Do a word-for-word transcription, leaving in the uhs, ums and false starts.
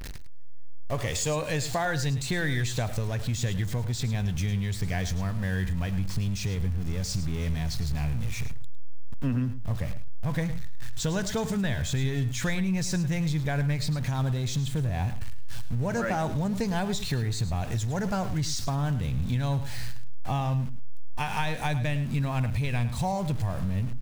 Okay, so as far as interior stuff, though, like you said, you're focusing on the juniors, the guys who aren't married, who might be clean-shaven, who the S C B A mask is not an issue. Mm-hmm. Okay, okay. So let's go from there. So you're training is some things, you've got to make some accommodations for that. What right. about, one thing I was curious about is what about responding? You know, um, I, I, I've been, you know, on a paid-on-call department,